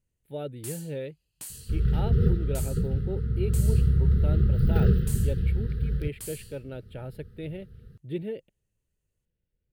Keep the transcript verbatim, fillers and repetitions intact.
अपवाद यह है कि आप उन ग्राहकों को एकमुश्त भुगतान प्रसार या छूट की पेशकश करना चाह सकते हैं जिन्हें